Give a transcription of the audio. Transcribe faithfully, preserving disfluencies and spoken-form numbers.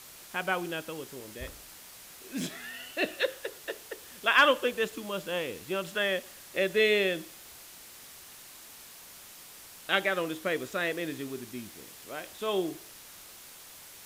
How about we not throw it to him, Dak? Like, I don't think that's too much to ask. You understand? And then I got on this paper, same energy with the defense, right? So